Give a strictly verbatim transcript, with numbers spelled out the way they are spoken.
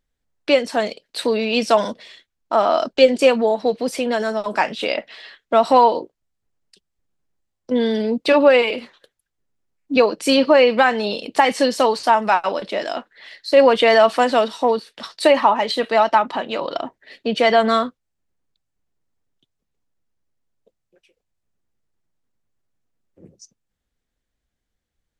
变成处于一种呃边界模糊不清的那种感觉，然后嗯就会有机会让你再次受伤吧，我觉得，所以我觉得分手后最好还是不要当朋友了，你觉得呢？